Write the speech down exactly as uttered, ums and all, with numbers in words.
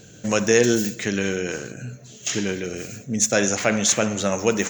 modèle que le, que le, le ministère des Affaires municipales nous envoie, des